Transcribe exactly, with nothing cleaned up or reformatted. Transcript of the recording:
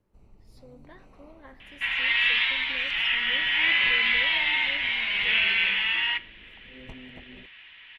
Son parcours artistique se complète sous l'égide de Lorenzo Di Pietro.